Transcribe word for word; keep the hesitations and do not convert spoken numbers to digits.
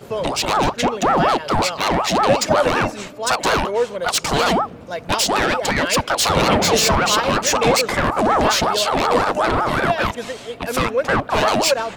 phone extremely flat as well. Really try to use these flat top doors when it's clean, like not really at night. It's your neighbors are freaking out. You're like, yeah, because it, it, I mean, when, when I do it out